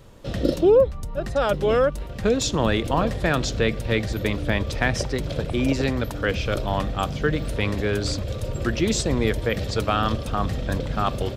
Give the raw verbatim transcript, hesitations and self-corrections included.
That's hard work. Personally, I've found steg pegs have been fantastic for easing the pressure on arthritic fingers, reducing the effects of arm pump and carpal